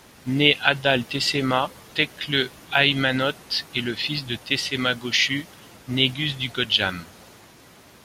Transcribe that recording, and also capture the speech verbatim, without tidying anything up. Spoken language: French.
Né Adal Tessema, Tekle Haïmanot est le fils de Tessema Goshu, négus du Godjam.